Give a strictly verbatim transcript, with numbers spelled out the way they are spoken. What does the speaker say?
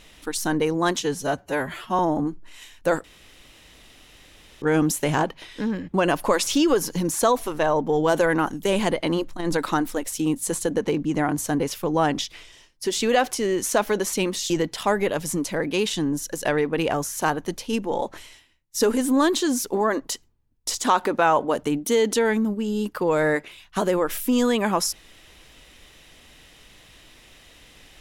for Sunday lunches at their home, their rooms they had, mm-hmm. when, of course, he was himself available, whether or not they had any plans or conflicts. He insisted that they be there on Sundays for lunch. So she would have to suffer the same, be the target of his interrogations as everybody else sat at the table. So his lunches weren't to talk about what they did during the week or how they were feeling or how